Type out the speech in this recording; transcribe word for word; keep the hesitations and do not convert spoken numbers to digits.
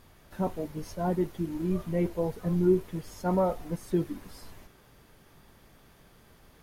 The couple decided to leave Naples and move to Somma Vesuvius.